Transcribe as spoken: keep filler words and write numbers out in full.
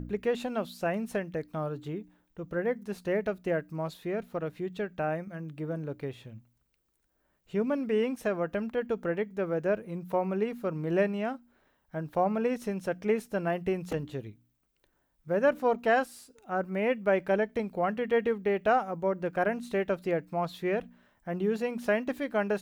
application of science and technology to predict the state of the atmosphere for a future time and given location. Human beings have attempted to predict the weather informally for millennia and formally since at least the nineteenth century. Weather forecasts are made by collecting quantitative data about the current state of the atmosphere and using scientific understanding